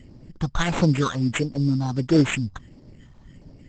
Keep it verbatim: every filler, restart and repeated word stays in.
the passenger agent and the navigation.